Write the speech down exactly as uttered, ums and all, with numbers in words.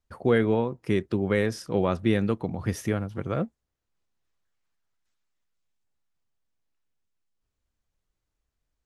juego que tú ves o vas viendo cómo gestionas, ¿verdad?